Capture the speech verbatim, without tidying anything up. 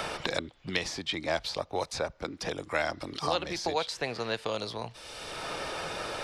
and messaging apps like WhatsApp and Telegram and A lot of people watch things on their phone as well.